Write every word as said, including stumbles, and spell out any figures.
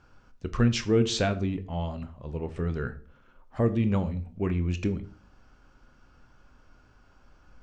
The prince rode sadly on a little further, hardly knowing what he was doing.